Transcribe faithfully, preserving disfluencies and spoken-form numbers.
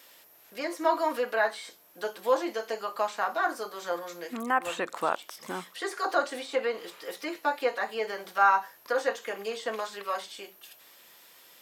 Więc mogą wybrać, do, włożyć do tego kosza bardzo dużo różnych Na przykład. No. Wszystko to oczywiście w, w tych pakietach jeden, dwa, troszeczkę mniejsze możliwości.